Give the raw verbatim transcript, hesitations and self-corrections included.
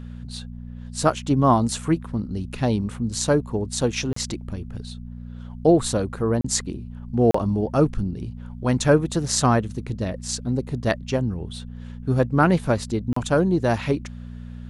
Such demands frequently came from the so-called socialistic papers. Also, Kerensky, more and more openly, went over to the side of the cadets and the cadet generals, who had manifested not only their hatred